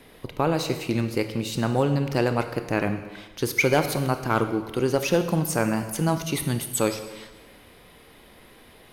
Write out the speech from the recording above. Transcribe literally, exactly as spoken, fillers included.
Odpala się film z jakimś namolnym telemarketerem czy sprzedawcą na targu, który za wszelką cenę chce nam wcisnąć coś,